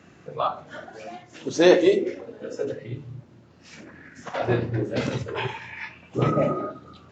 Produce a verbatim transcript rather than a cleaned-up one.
يطلع وسيأتي